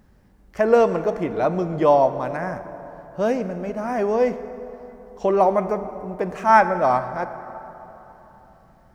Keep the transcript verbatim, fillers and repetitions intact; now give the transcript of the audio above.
แค่เริ่มมันก็ผิดแล้วมึงยอมมานะเฮ้ยมันไม่ได้เว้ยคนเรามันจะเป็นทาสมันเหรอ